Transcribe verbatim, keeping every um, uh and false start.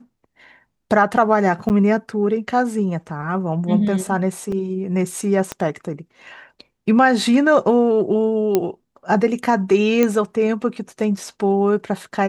para trabalhar com miniatura em casinha, tá? Vamos, vamos pensar Uhum. nesse, nesse aspecto ali. Imagina o, o- a delicadeza, o tempo que tu tem de dispor para ficar